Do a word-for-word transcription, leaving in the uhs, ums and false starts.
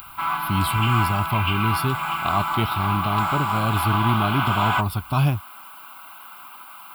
فیسوں میں اضافہ ہونے سے آپ کے خاندان پر غیر ضروری مالی دباؤ پڑ سکتا ہے۔